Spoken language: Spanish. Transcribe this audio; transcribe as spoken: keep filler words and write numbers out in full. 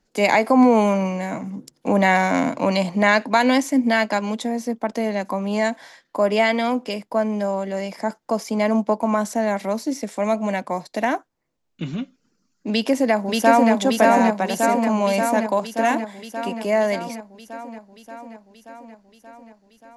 Que hay como un, una, un snack, va, no es snack, a muchas veces parte de la comida coreano, que es cuando lo dejas cocinar un poco más al arroz y se forma como una costra. Ujú. Vi que se las Vi que usaba se las mucho usaba, para, para hacer como esa costra que queda deliciosa.